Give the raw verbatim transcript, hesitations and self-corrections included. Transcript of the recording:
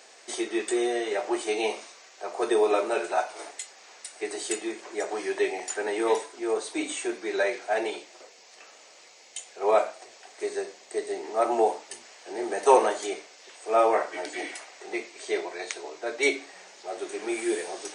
시드페 야부 셴게 다 코데 올라나르다 그래서 시드 야부 유댕에 그러나 your your speech should be like honey 로아 그래서 그래서 너무 아니 메도나지 flower 나지 근데 이게 그래서 다디 나도 그 미유래